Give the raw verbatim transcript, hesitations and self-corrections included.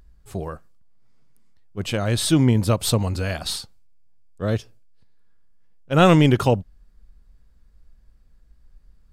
for, which I assume means up someone's ass, right? And I don't mean to call